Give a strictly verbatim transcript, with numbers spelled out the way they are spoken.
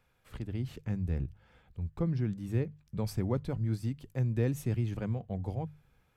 Friedrich Händel. Donc, comme je le disais, dans ses Water Music, Händel s'érige vraiment en grand